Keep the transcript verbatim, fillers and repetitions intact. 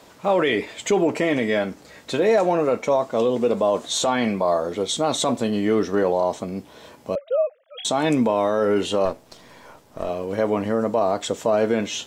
Howdy, it's Tubal Cain again. Today I wanted to talk a little bit about sine bars. It's not something you use real often, but sine bar is, uh, uh, we have one here in a box, a five inch